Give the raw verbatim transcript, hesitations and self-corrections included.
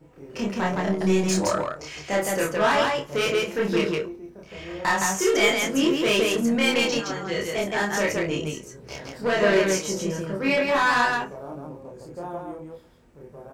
can find a mentor that's the right fit for you. As students, we face many challenges and uncertainties, whether it's choosing a career path,